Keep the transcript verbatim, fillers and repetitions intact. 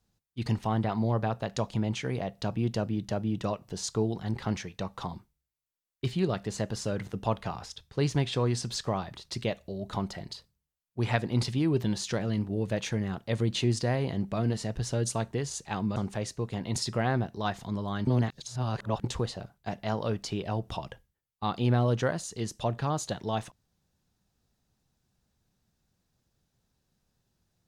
You can find out more about that documentary at w w w dot the school and country dot com. If you like this episode of the podcast, please make sure you're subscribed to get all content. We have an interview with an Australian war veteran out every Tuesday, and bonus episodes like this out on Facebook and Instagram at Life on the Line, or on Twitter at L O T L pod. Our email address is podcast at life